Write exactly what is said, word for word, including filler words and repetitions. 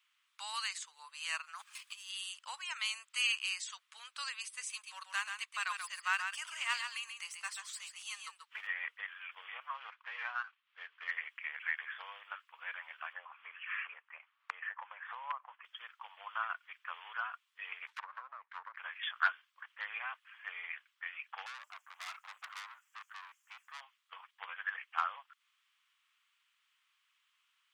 de su gobierno y obviamente eh, su punto de vista es importante para observar qué realmente está sucediendo. Mire, el gobierno de Ortega, desde que regresó él al poder en el año dos mil siete, eh, se comenzó a constituir como una dictadura, eh, pero no una dictadura tradicional. Ortega se dedicó a tomar control de todo tipo los poderes del Estado.